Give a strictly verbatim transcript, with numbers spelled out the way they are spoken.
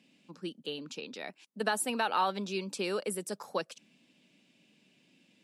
Complete game changer. The best thing about Olive and June too is it's a quick